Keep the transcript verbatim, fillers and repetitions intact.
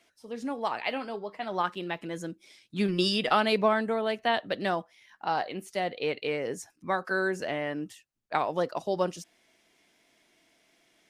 So there's no lock. I don't know what kind of locking mechanism you need on a barn door like that, but no. Uh, instead, it is markers and uh, like a whole bunch of